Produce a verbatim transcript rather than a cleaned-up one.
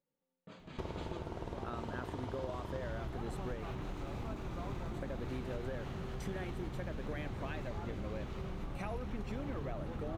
um, after we go off air after this break. Check out the details there. two ninety-three. Check out the grand prize that we're giving away. Cal Ripken Junior relic. Going